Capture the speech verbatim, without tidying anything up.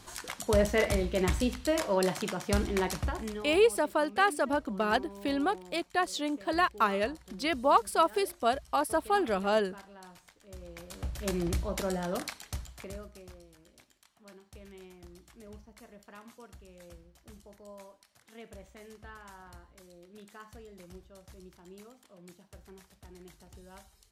puede ser el que naciste o la situación en la que estás. एही सफलता सभक बाद फिल्मक एकटा श्रृंखला आयल जे बॉक्स ऑफिस पर असफल रहल। En otro lado, creo que bueno, que me me gusta este refrán porque un poco representa eh, mi caso y el de muchos de mis amigos o muchas personas que están en esta ciudad